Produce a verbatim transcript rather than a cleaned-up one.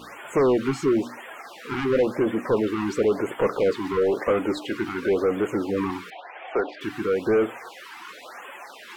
So this is one of the things we promised when we started this podcast was all trying to do stupid ideas, and this is one of such stupid ideas.